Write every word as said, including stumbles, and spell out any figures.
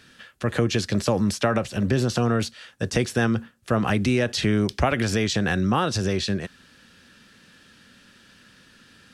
for coaches, consultants, startups, and business owners that takes them from idea to productization and monetization.